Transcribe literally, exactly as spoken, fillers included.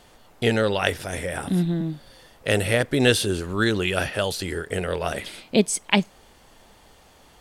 inner life I have. Mm-hmm. And happiness is really a healthier inner life. It's I